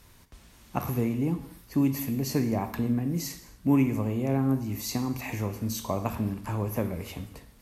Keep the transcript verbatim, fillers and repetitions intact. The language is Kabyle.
Aqbayli tuwi-d fell-as ad yeɛqel iman-is, ma ur yebɣi ara ad yefsi am teḥjurt n sskeṛ daxel n lqahwa taberkant.